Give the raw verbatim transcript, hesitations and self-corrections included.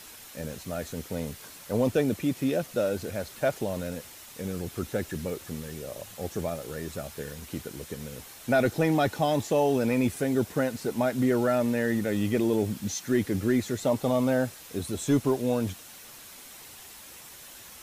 and it's nice and clean. And one thing the P T F does, it has Teflon in it, and it'll protect your boat from the uh, ultraviolet rays out there and keep it looking new. Now, to clean my console and any fingerprints that might be around there, you know, you get a little streak of grease or something on there, is the Super Orange